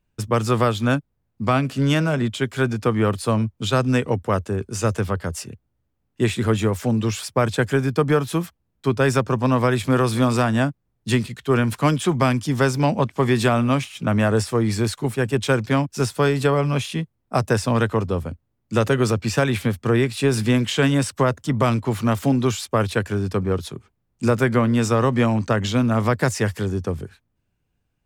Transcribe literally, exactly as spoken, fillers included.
jest bardzo ważne, bank nie naliczy kredytobiorcom żadnej opłaty za te wakacje. Jeśli chodzi o Fundusz Wsparcia Kredytobiorców, tutaj zaproponowaliśmy rozwiązania, dzięki którym w końcu banki wezmą odpowiedzialność na miarę swoich zysków, jakie czerpią ze swojej działalności, a te są rekordowe. Dlatego zapisaliśmy w projekcie zwiększenie składki banków na Fundusz Wsparcia Kredytobiorców. Dlatego nie zarobią także na wakacjach kredytowych.